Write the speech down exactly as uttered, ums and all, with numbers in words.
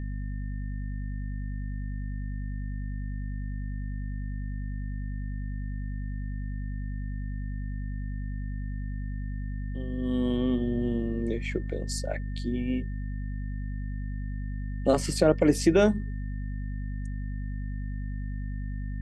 Hum, deixa eu pensar aqui. Nossa Senhora Aparecida.